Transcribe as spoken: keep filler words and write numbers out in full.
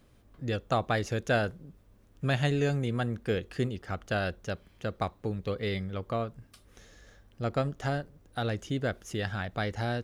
เดี๋ยวต่อไปเชิญจะไม่ให้เรื่องนี้มันเกิดขึ้นอีกครับจะจะจะปรับปรุงตัวเองแล้วก็แล้วก็ถ้าอะไรที่แบบเสียหายไปถ้า